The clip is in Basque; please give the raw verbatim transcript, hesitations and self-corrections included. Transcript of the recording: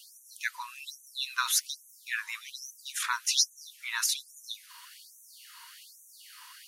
Jakon indauzki erdi bai, frantziz inspirazio.